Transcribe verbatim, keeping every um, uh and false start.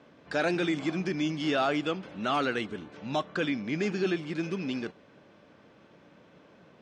கரங்களில் இருந்து நீங்கிய ஆயுதம் நாளடைவில் மக்களின் நினைவுகளில் இருந்தும் நீங்க